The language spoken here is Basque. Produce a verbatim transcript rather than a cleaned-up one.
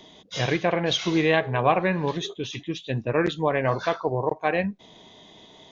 Herritarren eskubideak nabarmen murriztu zituzten terrorismoaren aurkako borrokaren